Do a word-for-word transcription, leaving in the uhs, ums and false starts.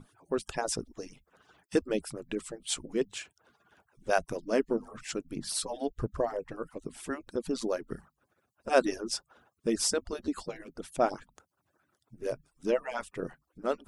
or tacitly, it makes no difference which, that the laborer should be sole proprietor of the fruit of his labor. That is, they simply declared the fact that thereafter none